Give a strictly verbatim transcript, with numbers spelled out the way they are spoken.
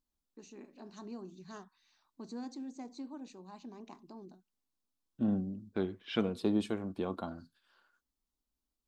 就是让他没有遗憾。我觉得就是在最后的时候，我还是蛮感动的。嗯，对，是的，结局确实比较感人。